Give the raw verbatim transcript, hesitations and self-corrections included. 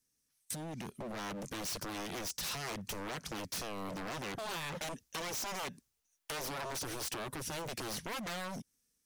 food web basically is tied directly to the weather. Yeah. And, and I say that as almost a historical thing because right now,